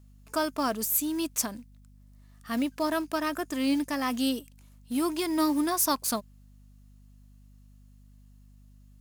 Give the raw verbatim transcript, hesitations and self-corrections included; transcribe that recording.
विकल्पहरू सीमित छन्! हामी परम्परागत ऋणका लागि योग्य नहुन सक्छौँ।